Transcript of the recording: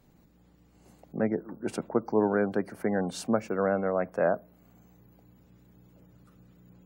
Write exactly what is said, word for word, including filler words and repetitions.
Make it just a quick little rim. Take your finger and smush it around there like that.